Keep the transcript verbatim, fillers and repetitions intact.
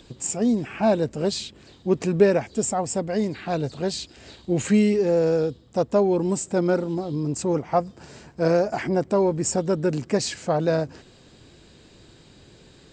تسعين حالة غش، والبارح تسعة وسبعين حالة غش، وفي تطور مستمر من سوء الحظ. احنا توا بصدد الكشف على